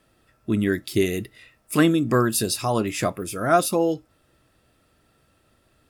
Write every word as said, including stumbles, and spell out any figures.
when you're a kid. Flaming Bird says holiday shoppers are asshole.